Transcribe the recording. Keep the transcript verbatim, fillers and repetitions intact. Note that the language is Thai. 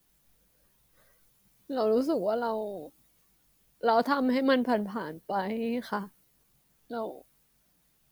เรารู้สึกว่าเรา เราทำให้มันผ่านๆไปค่ะ เรา